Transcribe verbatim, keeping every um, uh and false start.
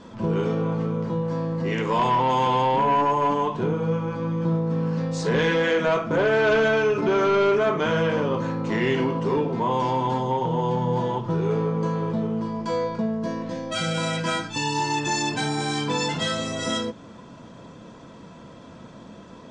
Il vente, c'est l'appel de la mer qui nous tourmente.